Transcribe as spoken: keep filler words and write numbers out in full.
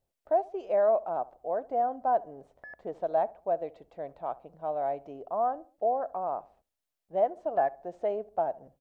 Press the arrow up or down buttons to select whether to turn Talking Caller I D on or off. Then select the Save button.